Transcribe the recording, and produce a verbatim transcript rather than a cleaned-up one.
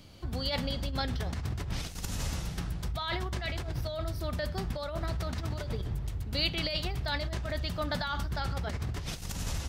உயர்நீதிமன்றம். பாலிவுட் நடிகர் சோனு சூட்டுக்கு கொரோனா தொற்று உறுதி. வீட்டிலேயே தனிமைப்படுத்திக் கொண்டதாக தகவல்.